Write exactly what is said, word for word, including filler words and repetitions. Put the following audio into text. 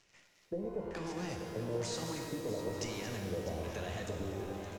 They make it go away. And there were so many people that were de-enemy that I had to be